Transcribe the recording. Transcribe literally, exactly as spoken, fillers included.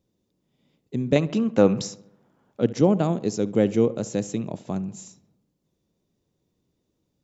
In banking terms, a drawdown is a gradual accessing of funds.